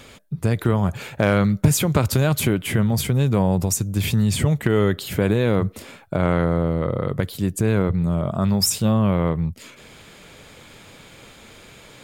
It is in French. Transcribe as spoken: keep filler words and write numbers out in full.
D'accord. Euh, passion partenaire, tu, tu as mentionné dans, dans cette définition que qu'il fallait, euh, euh, bah, qu'il était euh, un ancien. Euh,